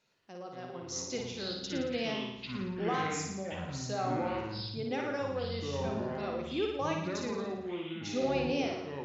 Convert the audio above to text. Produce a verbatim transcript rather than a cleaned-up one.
I love that one. Stitcher, TuneIn, lots more. So you never know where this show will go. If you'd like to join in